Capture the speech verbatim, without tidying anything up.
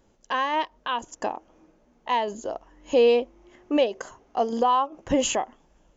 I ask as he make a long picture.